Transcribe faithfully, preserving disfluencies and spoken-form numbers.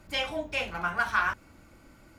เจ๊คงเก่งละมั้งล่ะคะ